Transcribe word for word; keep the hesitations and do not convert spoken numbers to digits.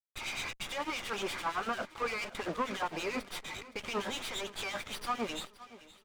Seule et jolie femme, Paulette Gouldarbilt, est une riche héritière qui s'ennuie.